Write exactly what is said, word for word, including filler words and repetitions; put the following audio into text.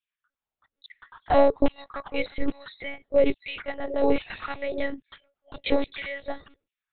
abakomoka ku isi bose baripigana nawe akamenya mu cyongereza